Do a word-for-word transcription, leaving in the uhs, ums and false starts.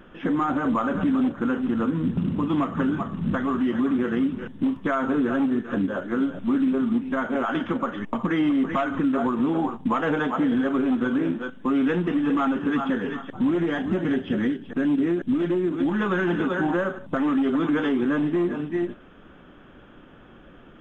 நிச்சயமாக வடக்கிலும் கிழக்கிலும் பொதுமக்கள் தங்களுடைய வீடுகளை முற்றாக இழந்திருக்கின்றார்கள். வீடுகள் முற்றாக அழிக்கப்பட்டது. அப்படி பார்க்கின்ற பொழுது வடகிழக்கில் நிலவுகின்றது ஒரு இரண்டு விதமான பிரச்சனை. வீடு அற்ற பிரச்சனை. ரெண்டு, வீடு உள்ளவர்களுக்கு கூட தங்களுடைய வீடுகளை இழந்து